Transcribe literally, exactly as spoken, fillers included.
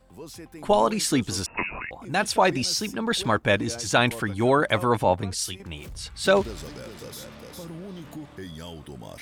Quality sleep is essential, and that's why the Sleep Number Smart Bed is designed for your ever-evolving sleep needs. So,